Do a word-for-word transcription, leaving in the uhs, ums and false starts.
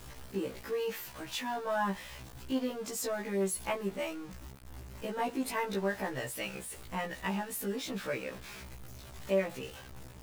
be it grief or trauma, eating disorders, anything, it might be time to work on those things, and I have a solution for you. Therapy.